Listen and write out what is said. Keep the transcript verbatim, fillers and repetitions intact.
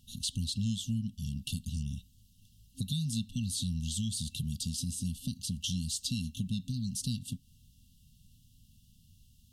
Express Newsroom and Kit Honey. The Guernsey Policy and Resources Committee says the effects of G S T could be balanced out for